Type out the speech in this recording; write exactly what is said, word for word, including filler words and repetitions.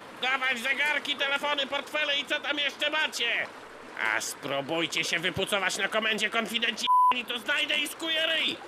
Dawać zegarki, telefony, portfele i co tam jeszcze macie? A spróbujcie się wypucować na komendzie konfidencji, to znajdę i skuję ryj!